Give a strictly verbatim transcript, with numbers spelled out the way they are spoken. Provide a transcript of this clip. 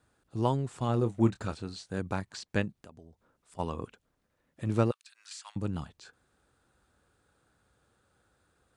A long file of woodcutters, their backs bent double, followed, enveloped in the sombre night.